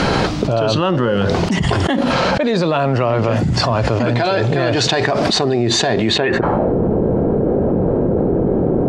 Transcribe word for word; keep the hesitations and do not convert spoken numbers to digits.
So um, it's a Land Rover. It is a Land Rover type of engine. Can I, can yeah. I just take up something you said? You said it's a